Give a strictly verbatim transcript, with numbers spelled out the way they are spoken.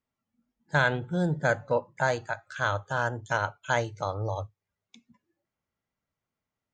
ฉันเพิ่งจะตกใจกับข่าวการจากไปของหล่อน